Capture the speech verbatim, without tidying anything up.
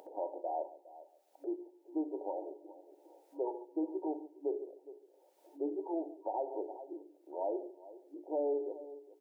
We'll talk about is physical energy. So physical fitness, physical vibrancy, right? Because